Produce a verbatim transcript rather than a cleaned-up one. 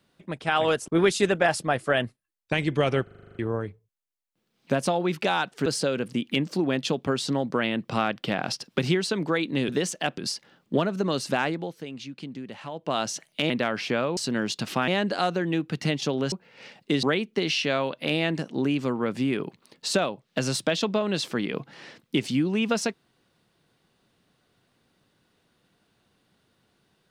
Michalowicz, we wish you the best, my friend. Thank you, brother. Thank you, Rory. That's all we've got for this episode of the Influential Personal Brand Podcast. But here's some great news. This episode, one of the most valuable things you can do to help us and our show listeners to find and other new potential listeners is rate this show and leave a review. So, as a special bonus for you, if you leave us a